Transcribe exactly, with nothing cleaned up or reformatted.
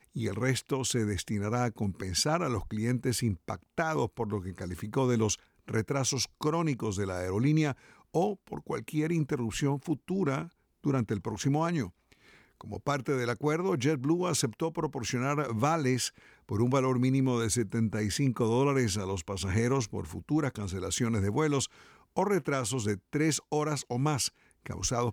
y el resto se destinará a compensar a los clientes impactados por lo que calificó de los retrasos crónicos de la aerolínea o por cualquier interrupción futura durante el próximo año. Como parte del acuerdo, JetBlue aceptó proporcionar vales por un valor mínimo de setenta y cinco dólares a los pasajeros por futuras cancelaciones de vuelos o retrasos de tres horas o más causados